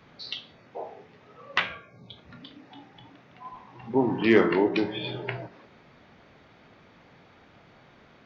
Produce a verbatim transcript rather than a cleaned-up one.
Bom dia, Lucas.